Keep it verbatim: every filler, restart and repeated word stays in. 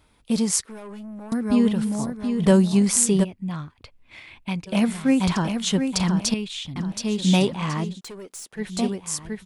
It is growing more beautiful, more beautiful though you see it not. And every touch of temptation may add to its perfection.